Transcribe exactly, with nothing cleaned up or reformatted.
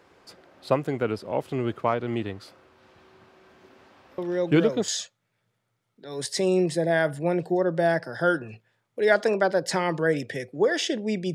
Something that is often required in meetings. Real You're gross. Looking... Those teams that have one quarterback are hurting. What do y'all think about that Tom Brady pick? Where should we be